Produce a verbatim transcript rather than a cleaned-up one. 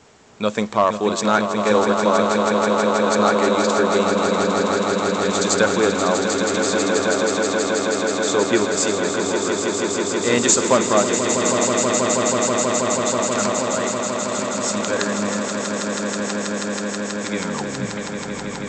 Nothing powerful, it's not to get over, it's not get used for gain, it's just definitely a knowledge, so people can see it, and just a fun project. See better in there.